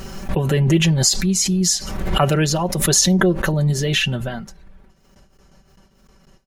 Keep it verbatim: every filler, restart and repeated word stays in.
of the indigenous species are the result of a single colonization event.